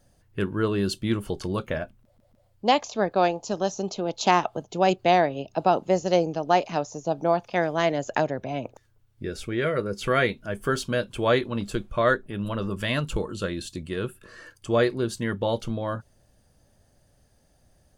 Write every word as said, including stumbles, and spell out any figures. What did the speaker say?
It really is beautiful to look at. Next, we're going to listen to a chat with Dwight Barry about visiting the lighthouses of North Carolina's Outer Banks. Yes, we are. That's right. I first met Dwight when he took part in one of the van tours I used to give. Dwight lives near Baltimore.